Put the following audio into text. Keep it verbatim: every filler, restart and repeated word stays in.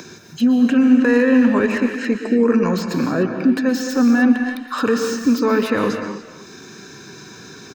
Juden wählen häufig Figuren aus dem Alten Testament, Christen solche aus